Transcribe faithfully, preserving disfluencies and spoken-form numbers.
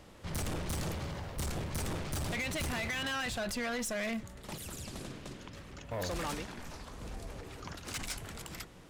They're gonna take high ground now. I shot too early. Sorry. Oh. Someone on me.